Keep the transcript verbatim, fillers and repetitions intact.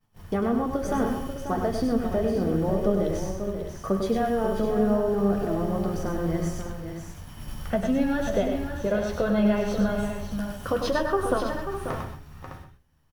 山本さん、私のふたりの妹です。こちらが同僚の山本さんです。はじめまして、よろしくお願いします。こちらこそ。